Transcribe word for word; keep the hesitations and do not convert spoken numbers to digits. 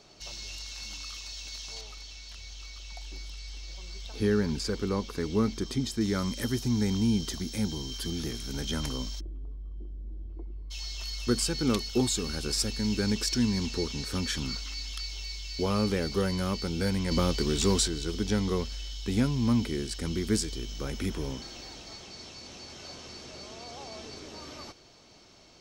Here in Sepilok, they work to teach the young everything they need to be able to live in the jungle. But Sepilok also has a second and extremely important function. While they are growing up and learning about the resources of the jungle, the young monkeys can be visited by people.